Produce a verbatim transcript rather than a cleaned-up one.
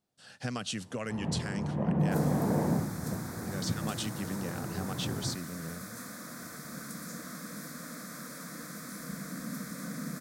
how much you've got in your tank right now. You know, it's how much you're giving out, how much you're receiving there.